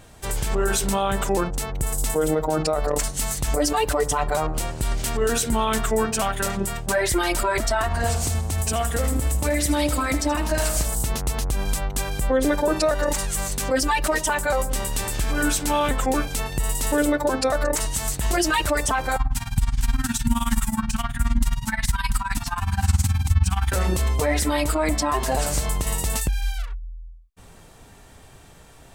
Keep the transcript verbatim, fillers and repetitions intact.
Where's my corn? Where's my corn taco? Where's my corn taco? Where's my corn taco? Where's my corn taco? Taco. Where's my corn taco? Where's my corn taco? Where's my corn taco? Where's my corn? Where's my corn taco? Where's my corn taco? Where's my corn taco? Taco. Where's my corn taco?